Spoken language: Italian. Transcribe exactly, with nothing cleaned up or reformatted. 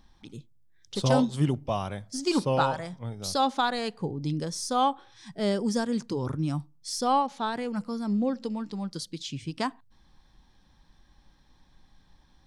Cioè, so un... sviluppare. Sviluppare, so, esatto. so fare coding, so eh, usare il tornio, so fare una cosa molto molto molto specifica.